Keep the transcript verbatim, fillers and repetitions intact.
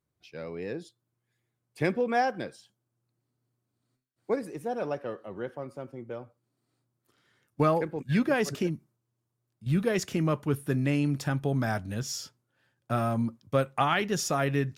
show is Temple Madness. What is is that a, like a, a riff on something, Bill? Well, Temple you guys came you guys came up with the name Temple Madness, um, but I decided